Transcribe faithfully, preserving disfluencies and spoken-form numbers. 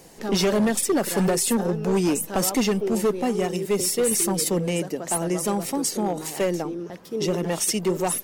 Je remercie la Fondation Rubuye parce que je ne pouvais pas y arriver seule sans son aide, car les enfants sont orphelins. Je remercie de voir